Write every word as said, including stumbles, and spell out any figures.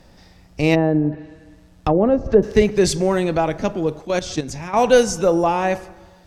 And I want us to think this morning about a couple of questions. How does the life